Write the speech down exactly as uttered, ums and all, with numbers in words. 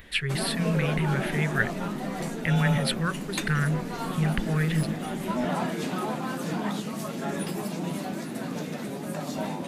soon made him a favorite, and when his work was done, he employed his